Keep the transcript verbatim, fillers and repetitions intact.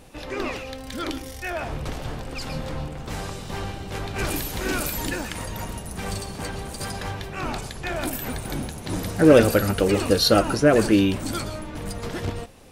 I really hope I don't have to look this up, because that would be